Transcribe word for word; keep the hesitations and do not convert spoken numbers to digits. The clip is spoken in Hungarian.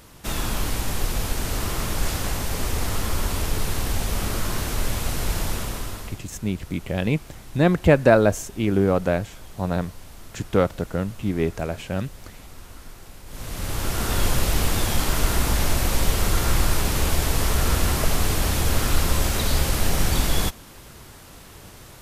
Kicsit sneak peekelni. Nem kedden lesz élőadás, hanem csütörtökön, kivételesen.